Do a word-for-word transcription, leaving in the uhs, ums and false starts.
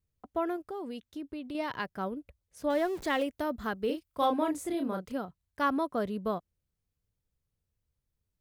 ଆପଣଙ୍କ Wikipedia account ସ୍ୱୟଂଚାଳିତ ଭାବେ କମନ୍ସରେ ମଧ୍ୟ କାମ କରିବ ।